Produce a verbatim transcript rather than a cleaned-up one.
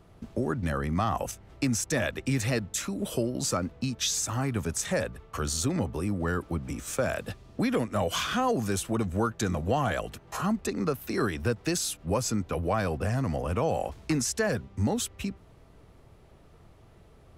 ordinary mouth. Instead, it had two holes on each side of its head, presumably where it would be fed. We don't know how this would have worked in the wild, prompting the theory that this wasn't a wild animal at all. Instead, most people